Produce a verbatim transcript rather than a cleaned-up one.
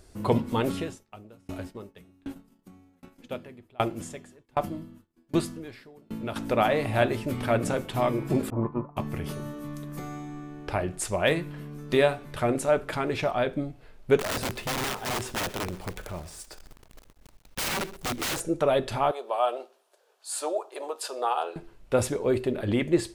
kommt manches anders, als man denkt. Statt der geplanten sechs Etappen mussten wir schon nach drei herrlichen Transalp-Tagen unvermittelt abbrechen. Teil zwei der Transalpkanische Alpen wird also Thema eines weiteren Podcasts. Die ersten drei Tage waren so emotional, dass wir euch den Erlebnis